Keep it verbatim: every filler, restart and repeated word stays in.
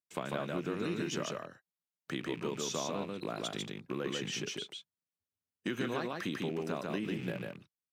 Find out who their leaders are. People build solid, lasting relationships. You can like people without leading them.